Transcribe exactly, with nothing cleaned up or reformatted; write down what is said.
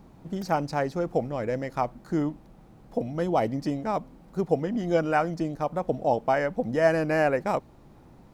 พี่ชาญชัยช่วยผมหน่อยได้ไหมครับคือผมไม่ไหวจริงๆครับคือผมไม่มีเงินแล้วจริงๆครับถ้าผมออกไปผมแย่แน่ๆเลยครับ